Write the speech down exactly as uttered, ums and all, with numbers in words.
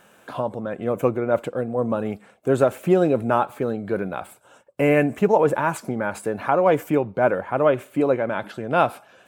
compliment. You don't feel good enough to earn more money. There's a feeling of not feeling good enough. And people always ask me, Mastin, how do I feel better? How do I feel like I'm actually enough?